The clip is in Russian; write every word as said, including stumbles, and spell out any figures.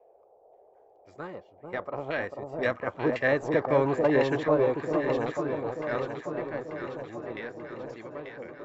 Знаешь, я поражаюсь, у тебя прям получается, как у настоящего человека.